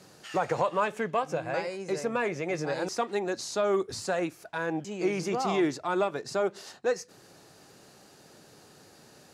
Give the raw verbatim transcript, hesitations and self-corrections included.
Like a hot knife through butter, amazing. Hey? It's amazing, isn't amazing. It? And something that's so safe and easy well. to use. I love it. So let's...